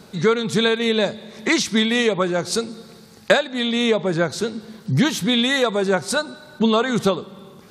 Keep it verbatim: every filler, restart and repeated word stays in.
görüntüleriyle işbirliği yapacaksın, el birliği yapacaksın, güç birliği yapacaksın, bunları yutalım.